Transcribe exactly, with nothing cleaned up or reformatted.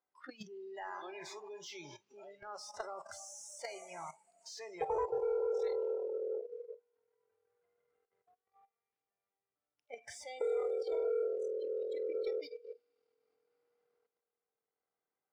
Aquilla. Con il furgoncino. Il nostro Xenio. Xenio. E Xenio.